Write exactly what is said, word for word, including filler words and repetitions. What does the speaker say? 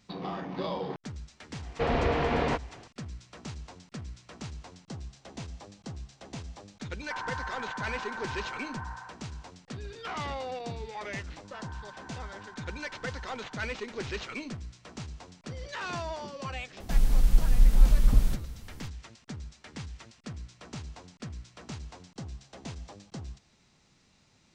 Go. Didn't expect a kind of Spanish Inquisition. No, what expect for Spanish? Didn't expect a kind of Spanish Inquisition. No, what expect for Spanish Inquisition?